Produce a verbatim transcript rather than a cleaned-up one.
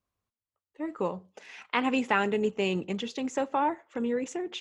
Very cool. And have you found anything interesting so far from your research?